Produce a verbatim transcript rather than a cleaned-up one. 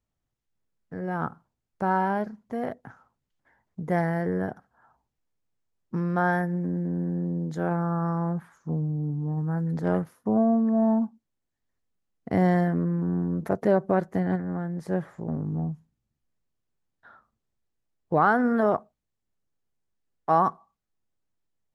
la parte del mangiafumo, mangiafumo, ehm, fate la parte nel mangiafumo. Quando ho